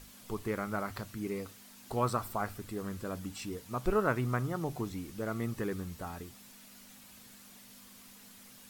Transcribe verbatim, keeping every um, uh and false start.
poter andare a capire cosa fa effettivamente la B C E, ma per ora rimaniamo così, veramente elementari.